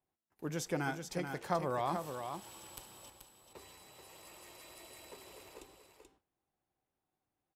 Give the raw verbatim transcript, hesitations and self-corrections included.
We're just going to take the cover off. Cover off.